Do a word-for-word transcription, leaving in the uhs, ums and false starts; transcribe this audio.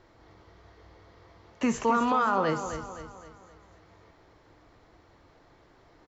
Ты сломалась.